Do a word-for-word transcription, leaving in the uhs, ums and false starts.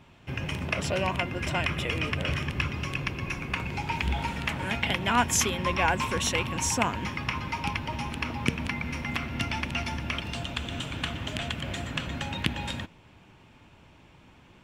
Plus, I don't have the time to either. I cannot see in the God's forsaken son.